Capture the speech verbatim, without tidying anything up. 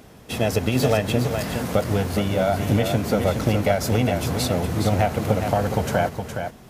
As a diesel engine, but with the uh, emissions of a clean gasoline engine, so we don't have to put a particle trap.